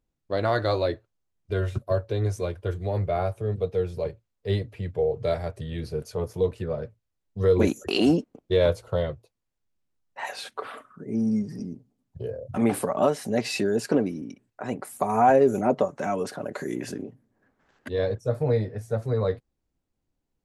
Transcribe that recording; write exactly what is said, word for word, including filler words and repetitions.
Right now I got like there's our thing is like there's one bathroom, but there's like eight people that have to use it. So it's low key like really Wait, eight? yeah, it's cramped. That's crazy. Yeah. I mean, for us next year, it's gonna be, I think, five, and I thought that was kind of crazy. Yeah, it's definitely it's definitely like